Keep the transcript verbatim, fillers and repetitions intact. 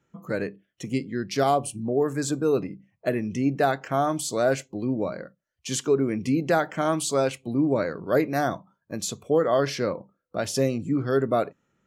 credit to get your jobs more visibility at Indeed.com slash Blue Wire. Just go to Indeed.com slash Blue Wire right now and support our show by saying you heard about